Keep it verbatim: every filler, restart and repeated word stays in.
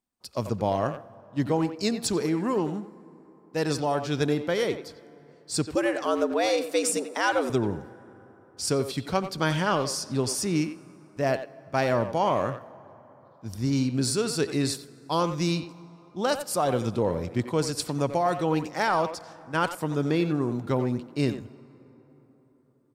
of the bar, you're going into a room that is larger than eight by eight. So put it on the way facing out of the room. So if you come to my house, you'll see that by our bar, the mezuzah is on the left side of the doorway because it's from the bar going out, not from the main room going in.